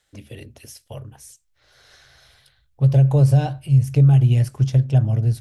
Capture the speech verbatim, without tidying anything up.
diferentes formas. Otra cosa es que María escucha el clamor de